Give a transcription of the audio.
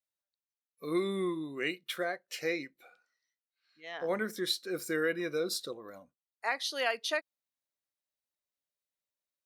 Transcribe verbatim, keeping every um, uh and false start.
Ooh, eight-track tape. Yeah. I wonder if there's if there are any of those still around. Actually, I checked